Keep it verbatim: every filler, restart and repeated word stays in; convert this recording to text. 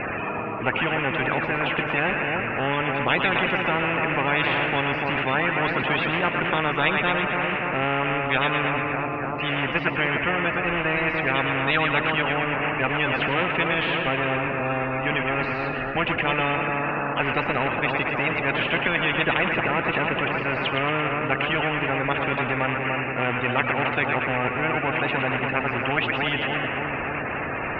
Lackierung natürlich auch sehr, sehr speziell. Und weiter geht es dann im Bereich von Steve Vai, wo es natürlich nie abgefahrener sein kann. Ähm, wir haben die Discipline Pyramid Inlays, wir haben Neon-Lackierung, wir haben hier ein Swirl-Finish bei der äh, Universe Multicolor. Also das sind auch richtig sehenswerte Stücke. Hier jede einzigartig, also durch diese Swirl-Lackierung, die dann gemacht wird, indem man äh, den Lack aufträgt auf einer Öloberfläche und dann die Gitarre so durchzieht.